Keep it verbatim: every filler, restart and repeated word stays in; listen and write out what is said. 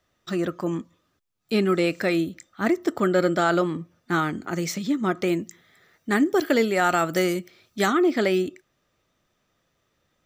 இருக்கும். என்னுடைய கை அரித்து கொண்டிருந்தாலும் நான் அதை செய்ய மாட்டேன். நண்பர்களில் யாராவது யானைகளை